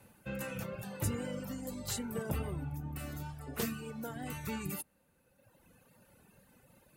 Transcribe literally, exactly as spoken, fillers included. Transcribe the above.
Didn't you know we might be